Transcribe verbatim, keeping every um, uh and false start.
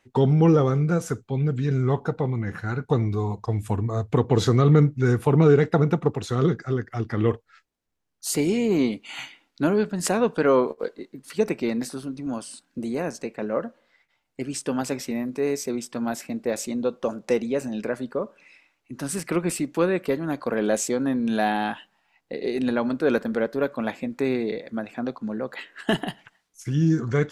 cómo la banda se pone bien loca para manejar cuando conforma, proporcionalmente, de forma directamente proporcional al, al- al calor. Sí, no lo había pensado, pero eh, fíjate que en estos últimos días de calor he visto más accidentes, he visto más gente haciendo tonterías en el tráfico. Entonces creo que sí puede que haya una correlación en la, en el aumento de la temperatura con la gente manejando como loca. Sí, de